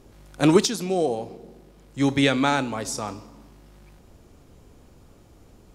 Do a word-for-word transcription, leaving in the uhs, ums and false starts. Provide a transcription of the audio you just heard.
And which is more, you'll be a man, my son.